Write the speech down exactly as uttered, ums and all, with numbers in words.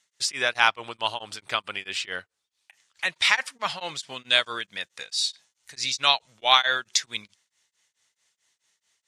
to see that happen with Mahomes and company this year. And Patrick Mahomes will never admit this because he's not wired to engage.